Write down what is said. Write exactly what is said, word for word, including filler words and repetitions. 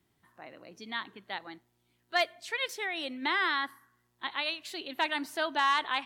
by the way. Did not get that one. But Trinitarian math, I, I actually, in fact, I'm so bad, I